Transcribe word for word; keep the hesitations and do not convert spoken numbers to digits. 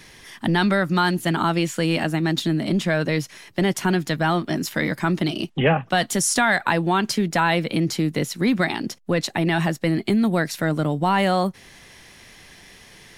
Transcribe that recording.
a number of months. And obviously, as I mentioned in the intro, there's been a ton of developments for your company. Yeah. But to start, I want to dive into this rebrand, which I know has been in the works for a little while.